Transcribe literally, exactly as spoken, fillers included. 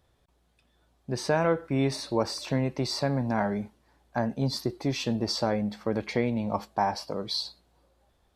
The centerpiece was Trinity Seminary, an institution designed for the training of pastors.